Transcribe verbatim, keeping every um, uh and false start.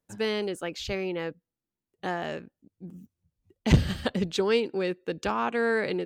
husband is like sharing a, a, a joint with the daughter, and